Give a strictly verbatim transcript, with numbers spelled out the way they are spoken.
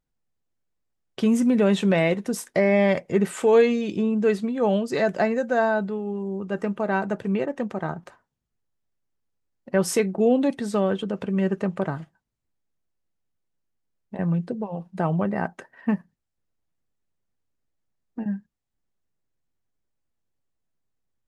quinze milhões de méritos. É, ele foi em dois mil e onze, é ainda da, do, da temporada, da primeira temporada. É o segundo episódio da primeira temporada. É muito bom, dá uma olhada. É.